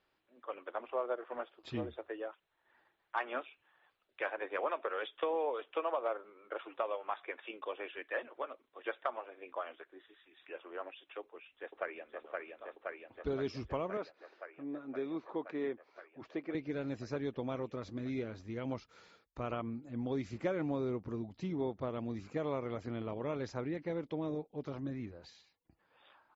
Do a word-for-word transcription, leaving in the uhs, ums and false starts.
cuando empezamos a hablar de reformas estructurales sí. hace ya años, que la gente decía, bueno, pero esto esto no va a dar resultado más que en cinco, seis o siete años. Bueno, pues ya estamos en cinco años de crisis y si las hubiéramos hecho, pues ya estarían, ya estarían, ya estarían. Pero de sus palabras deduzco que usted cree que era necesario tomar otras medidas, digamos, para modificar el modelo productivo, para modificar las relaciones laborales. ¿Habría que haber tomado otras medidas?